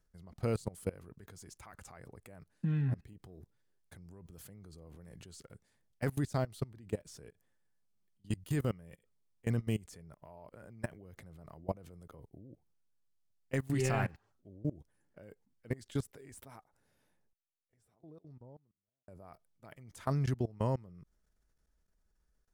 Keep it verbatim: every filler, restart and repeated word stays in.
is my personal favorite because it's tactile again, mm. and people can rub their fingers over, and it just uh, every time somebody gets it, you give them it in a meeting or a networking event or whatever, and they go, ooh, every yeah. time, ooh, uh, and it's just it's that it's that little moment there, that that intangible moment